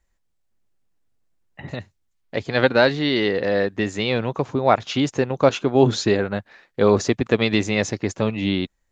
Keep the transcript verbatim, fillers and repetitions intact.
É que, na verdade, é, desenho, eu nunca fui um artista e nunca acho que eu vou ser, né? Eu sempre também desenho essa questão de